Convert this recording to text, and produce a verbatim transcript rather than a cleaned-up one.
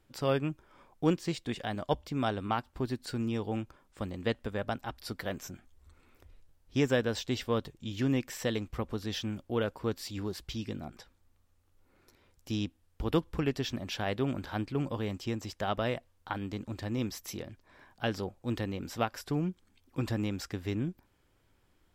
erzeugen und sich durch eine optimale Marktpositionierung von den Wettbewerbern abzugrenzen. Hier sei das Stichwort Unique Selling Proposition oder kurz U S P genannt. Die produktpolitischen Entscheidungen und Handlungen orientieren sich dabei an den Unternehmenszielen, also Unternehmenswachstum, Unternehmensgewinn,